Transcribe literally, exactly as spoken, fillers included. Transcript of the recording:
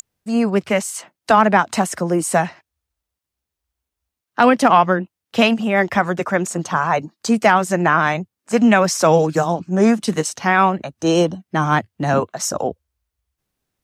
you with this thought about Tuscaloosa. I went to Auburn, came here and covered the Crimson Tide, two thousand nine. Didn't know a soul, y'all. Moved to this town and did not know a soul.